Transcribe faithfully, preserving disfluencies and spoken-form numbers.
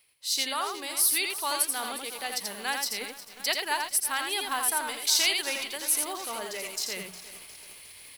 शिलांग में sweet falls नामक एकटा झरना छै जकरा स्थानीय भाषा में शेड वेटिटन सेहो कहल जाइत छै।